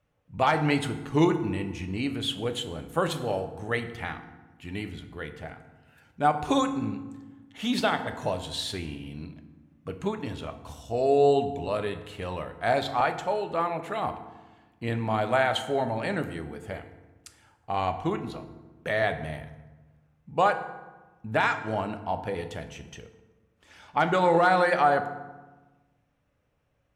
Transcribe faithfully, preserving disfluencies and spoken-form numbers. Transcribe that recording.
Biden meets with Putin in Geneva, Switzerland. First of all, great town. Geneva's a great town. Now, Putin, he's not going to cause a scene, but Putin is a cold-blooded killer, as I told Donald Trump in my last formal interview with him. Uh, Putin's a bad man. But that one I'll pay attention to. I'm Bill O'Reilly. I